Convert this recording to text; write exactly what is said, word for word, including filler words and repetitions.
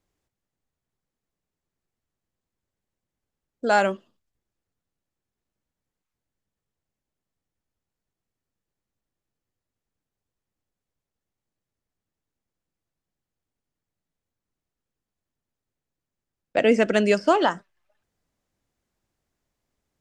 Claro. Pero ¿y se prendió sola?